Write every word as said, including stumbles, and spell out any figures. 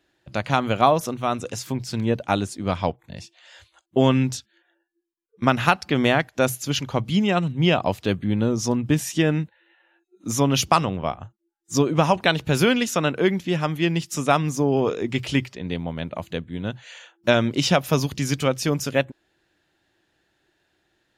Da kamen wir raus und waren so, es funktioniert alles überhaupt nicht. Und man hat gemerkt, dass zwischen Corbinian und mir auf der Bühne so ein bisschen so eine Spannung war. So überhaupt gar nicht persönlich, sondern irgendwie haben wir nicht zusammen so geklickt in dem Moment auf der Bühne. Ähm, ich habe versucht, die Situation zu retten.